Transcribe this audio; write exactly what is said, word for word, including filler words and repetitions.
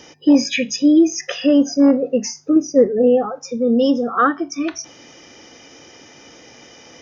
His treatise catered explicitly to the needs of architects.